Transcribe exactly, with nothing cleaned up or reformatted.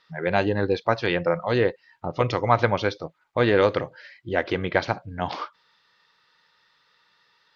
Me ven allí en el despacho y entran, oye, Alfonso, ¿cómo hacemos esto? Oye, el otro. Y aquí en mi casa, no.